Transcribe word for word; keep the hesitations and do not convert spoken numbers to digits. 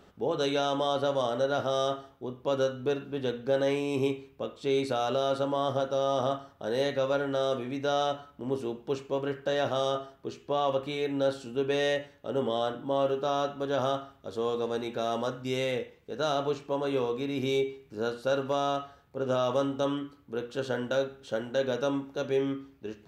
बोधयामास वानरः उत्पतद्भिर्द्विजग्गणैः पक्षैः शालासमाहताः अनेकवर्णा विविधा मुमुषु पुष्पवृष्टयः पुष्पावकीर्णः सुदुभे हनुमान् मारुतात्मजः अशोकवनिका मध्ये यथा पुष्पमयो गिरिः सर्वा प्रधावन्तं वृक्षषण्ड षण्डगतं कपिं दृष्ट